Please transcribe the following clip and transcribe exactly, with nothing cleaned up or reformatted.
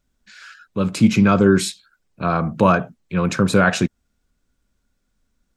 love teaching others. Um, but, you know, in terms of actually